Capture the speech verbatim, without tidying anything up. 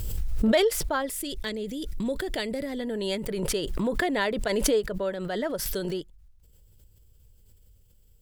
Bells palsy అనేది ముఖ కండరాలను నియంత్రించే ముఖ నాడి పనిచేయకపోవడం వల్ల వస్తుంది.